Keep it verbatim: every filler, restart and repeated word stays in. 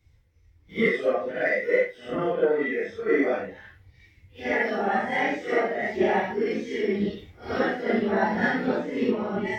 イエスは答えて、その通りですと言われた。ピラトは祭司長たちや群衆に、この人には何の罪も見つ